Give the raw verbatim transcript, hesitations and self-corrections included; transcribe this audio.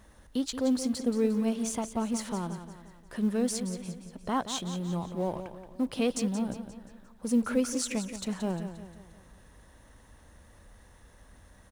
Each glimpse into the room where he sat by his father, conversing with him about she knew not what, nor cared to know, was increased strength to her.